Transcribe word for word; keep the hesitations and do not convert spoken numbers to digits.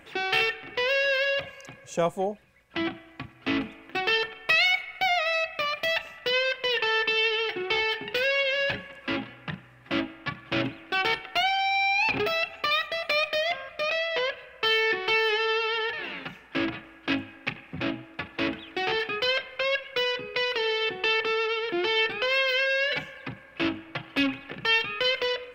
Shuffle.